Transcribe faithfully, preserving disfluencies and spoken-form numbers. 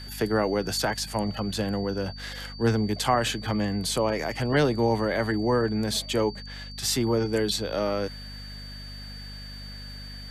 figure out where the saxophone comes in or where the rhythm guitar should come in. So I, I can really go over every word in this joke to see whether there's uh,